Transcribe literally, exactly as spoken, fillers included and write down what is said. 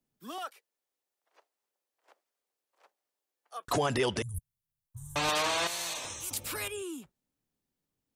Look! Quandale. It's pretty!